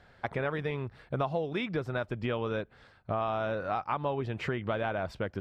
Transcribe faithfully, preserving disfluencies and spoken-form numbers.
and everything, and the whole league doesn't have to deal with it. Uh, I'm always intrigued by that aspect